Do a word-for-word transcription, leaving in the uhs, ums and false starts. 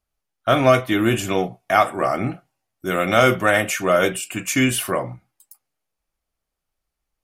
Unlike the original OutRun, there are no branch roads to choose from.